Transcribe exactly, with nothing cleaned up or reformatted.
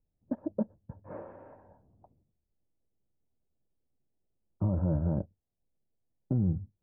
はいはいはい。うん。